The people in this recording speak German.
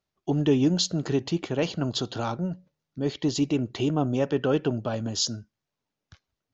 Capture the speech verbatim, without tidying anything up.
Um der jüngsten Kritik Rechnung zu tragen, möchte sie dem Thema mehr Bedeutung beimessen.